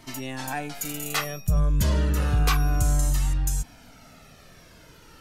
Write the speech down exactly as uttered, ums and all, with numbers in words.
Getting hyphy and Pomona.